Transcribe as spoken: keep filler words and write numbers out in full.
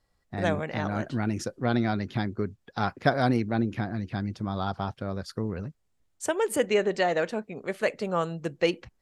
and, they were an outlet. running running only came good. Uh, only running came, only came into my life after I left school. Really. Someone said the other day they were talking, reflecting on the beep